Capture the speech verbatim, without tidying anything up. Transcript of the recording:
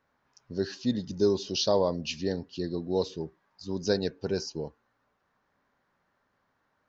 "W chwili gdy usłyszałam dźwięk jego głosu, złudzenie prysło."